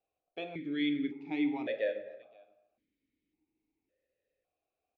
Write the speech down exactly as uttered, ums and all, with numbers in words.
Ben Green with K one again.